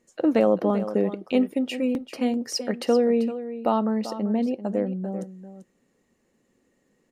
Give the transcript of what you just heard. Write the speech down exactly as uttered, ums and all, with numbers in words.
available include infantry, tanks, artillery, bombers, and many other military